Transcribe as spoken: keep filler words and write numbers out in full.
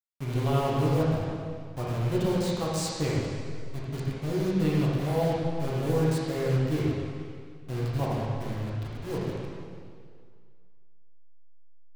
He was allowed little, but a little Scotch spirit, which was the only thing of all the Lord spared did, and his mother